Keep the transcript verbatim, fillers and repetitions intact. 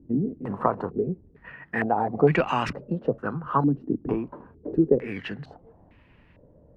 in, in front of me, and I'm going to ask each of them how much they paid to their agents